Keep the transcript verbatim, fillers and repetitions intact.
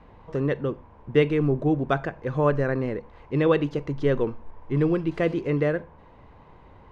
to neɗɗo bege mo Goo Boubacar e hoodere nere ina waɗi cette jeegom ina wondi kadi e nder